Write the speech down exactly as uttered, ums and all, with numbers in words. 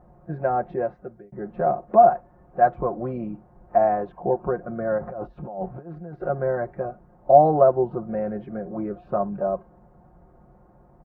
is not just the bigger job. But that's what we, as corporate America, small business America, all levels of management, we have summed up